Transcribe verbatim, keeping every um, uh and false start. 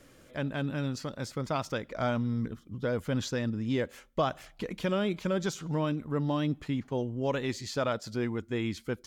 And and, and it's, it's fantastic. Um, finish the end of the year. But can I can I just remind remind people what it is you set out to do with these fifty